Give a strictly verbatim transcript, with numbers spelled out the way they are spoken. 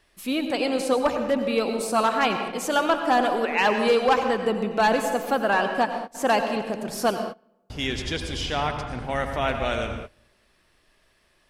fiinta inuu soo wax dambiya uu salahayn isla markaana uu caawiyay waaxda dambi baarista federaalka saraakiil ka tirsan. He is just as shocked and horrified by the